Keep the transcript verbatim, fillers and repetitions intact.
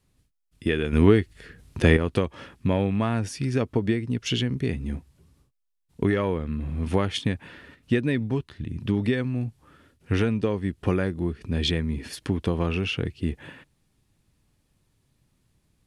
Jeden łyk tej oto małomazji zapobiegnie przeziębieniu. Ująłem właśnie jednej butli długiemu rzędowi poległych na ziemi współtowarzyszek i